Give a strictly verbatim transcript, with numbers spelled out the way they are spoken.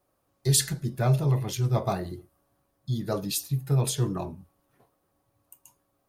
És capital de la regió de Bari i del districte del seu nom.